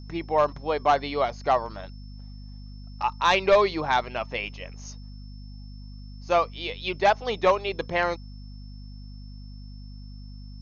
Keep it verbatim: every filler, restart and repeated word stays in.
people are employed by the U S government. I, I know you have enough agents. So, you, you definitely don't need the parent...